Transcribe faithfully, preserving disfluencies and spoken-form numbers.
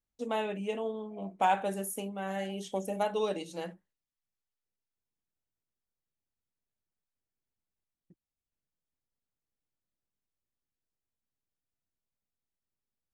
de maioria eram papas assim mais conservadores, né?